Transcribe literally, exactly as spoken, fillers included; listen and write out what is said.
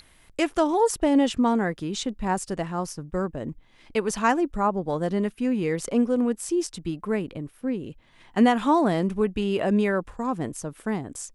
If the whole Spanish monarchy should pass to the House of Bourbon, it was highly probable that in a few years England would cease to be great and free, and that Holland would be a mere province of France.